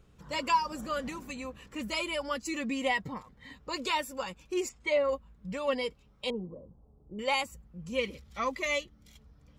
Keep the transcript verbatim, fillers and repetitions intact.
that God was going to do for you because they didn't want you to be that punk. But guess what? He's still doing it anyway. Let's get it, okay?